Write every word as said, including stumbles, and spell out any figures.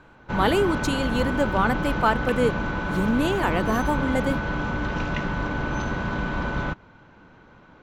மலை உச்சியில் இருந்து வானத்தை பார்ப்பது என்னே அழகாக உள்ளது!